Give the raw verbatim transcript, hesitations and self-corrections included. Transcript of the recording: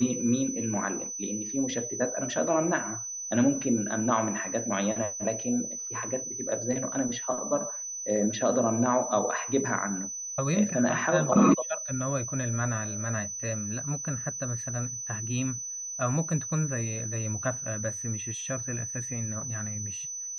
مين المعلم، لان في مشتتات انا مش هقدر امنعها. انا ممكن امنعه من حاجات معينه، لكن في حاجات بتبقى في ذهنه انا مش هقدر مش هقدر امنعه او احجبها عنه. او يمكن فانا احاول مش شرط ان هو يكون المنع المنع التام، لا ممكن حتى مثلا التحجيم، او ممكن تكون زي زي مكافأة، بس مش الشرط الاساسي انه يعني مش